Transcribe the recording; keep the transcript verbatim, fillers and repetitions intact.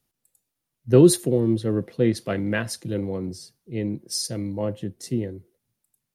Those forms are replaced by masculine ones in Samogitian.